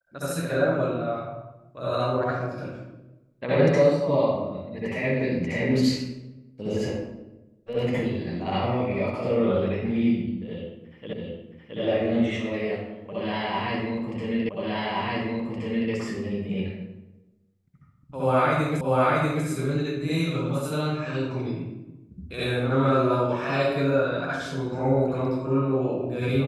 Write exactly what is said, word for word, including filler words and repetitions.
نفس الكلام ولا ولا بيلعبوا حاجات مختلفة؟ طب انت يا اسطى بتحب التنس، بالذات العربي اكتر، ولا بتميل لل- للاجنبي شويه، ولا عادي ممكن تميل ولا عادي ممكن تميل ميكس بين الاثنين؟ هو عادي ميكس هو عادي ميكس بين الاتنين لو مثلا حاجة كوميدي. انما لو حاجة كده اكشن ودراما والكلام ده كله وجريمة